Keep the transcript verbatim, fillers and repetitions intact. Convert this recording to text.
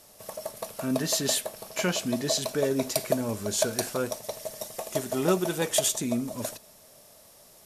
and this is, trust me, this is barely ticking over, so if I give it a little bit of extra steam, of